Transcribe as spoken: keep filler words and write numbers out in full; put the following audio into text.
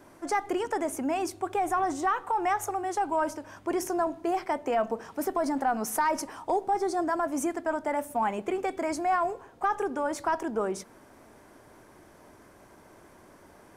dia trinta desse mês, porque as aulas já começam no mês de agosto, por isso não perca tempo. Você pode entrar no site ou pode agendar uma visita pelo telefone trinta e três sessenta e um, quarenta e dois quarenta e dois.